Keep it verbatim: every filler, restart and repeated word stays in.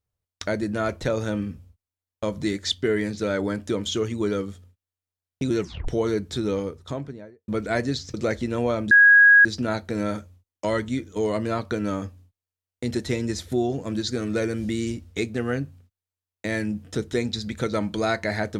I did not tell him of the experience that I went through. I'm sure he would have he would have reported to the company. But I just was like, you know what, I'm just not going to argue, or I'm not going to entertain this fool. I'm just going to let him be ignorant. And to think just because I'm black, I had to